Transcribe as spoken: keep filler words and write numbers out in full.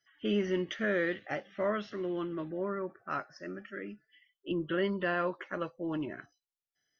He is interred at Forest Lawn Memorial Park Cemetery in Glendale, California.